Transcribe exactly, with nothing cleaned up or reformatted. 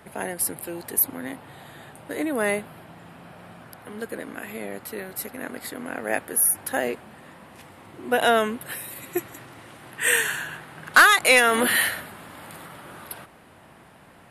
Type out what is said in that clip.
Find him some food this morning. But anyway, I'm looking at my hair too, checking out, make sure my wrap is tight. But um, I am